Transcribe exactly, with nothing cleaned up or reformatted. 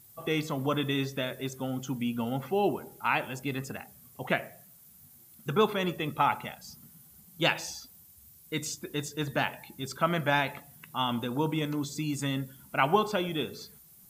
updates on what it is that is going to be going forward. All right, let's get into that. Okay, the Built for Anything podcast. Yes, it's it's it's back. It's coming back. Um, there will be a new season, but I will tell you this: